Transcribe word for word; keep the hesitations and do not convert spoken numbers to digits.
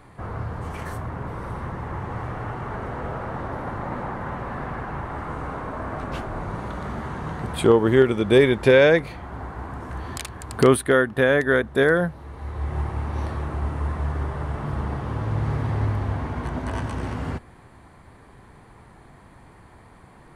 Get you over here to the data tag. Coast Guard tag right there.